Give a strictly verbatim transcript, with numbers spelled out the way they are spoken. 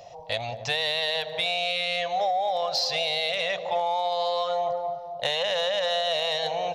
امتى بموسيقون